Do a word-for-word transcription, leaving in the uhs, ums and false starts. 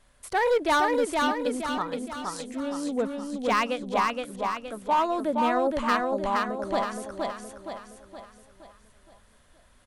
Started down the steep incline, strewn with jagged, jagged, jagged, follow the narrow path along the cliffs.